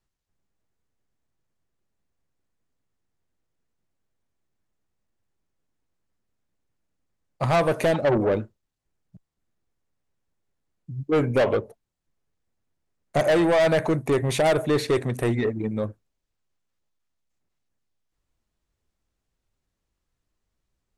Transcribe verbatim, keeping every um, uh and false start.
هذا كان أول. بالضبط. أيوة أنا كنت هيك، مش عارف ليش هيك متهيئ لي إنه.